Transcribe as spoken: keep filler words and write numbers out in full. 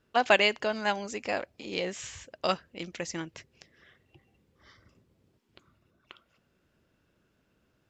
la pared con la música y es oh, impresionante.